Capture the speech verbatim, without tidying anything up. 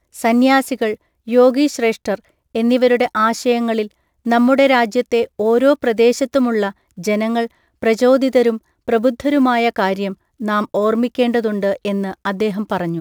സന്യാസികൾ, യോഗീശ്രേഷ്ഠർ എന്നിവരുടെ ആശയങ്ങളിൽ നമ്മുടെ രാജ്യത്തെ ഓരോ പ്രദേശത്തുമുള്ള ജനങ്ങൾ പ്രചോദിതരും പ്രബുദ്ധരുമായ കാര്യം നാം ഓർമ്മിക്കേണ്ടതുണ്ട് എന്ന് അദ്ദേഹം പറഞ്ഞു.